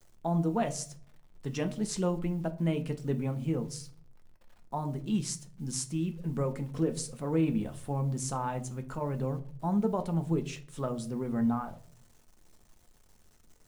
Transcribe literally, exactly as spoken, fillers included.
On the west, the gently sloping but naked Libyan hills. On the east, the steep and broken cliffs of Arabia form the sides of a corridor on the bottom of which flows the river Nile.